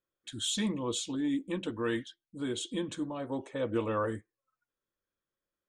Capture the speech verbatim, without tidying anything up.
to seamlessly integrate this into my vocabulary.